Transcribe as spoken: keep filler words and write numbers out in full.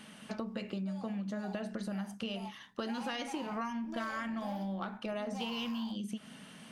pequeño con muchas otras personas que pues no sabes si roncan o a qué horas lleguen y si